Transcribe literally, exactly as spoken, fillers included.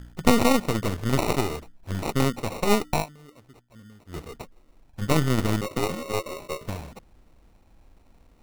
It is also done in a sword, and serves the whole army of this animal's livers, and those who don't